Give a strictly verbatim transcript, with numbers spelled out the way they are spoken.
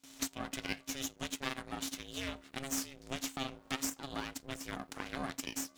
or to choose which matter most to you, and then see which phone best aligns with your priorities.